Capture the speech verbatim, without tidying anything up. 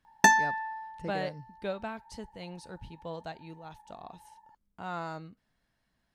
Yep. Take but go back to things or people that you left off. Um,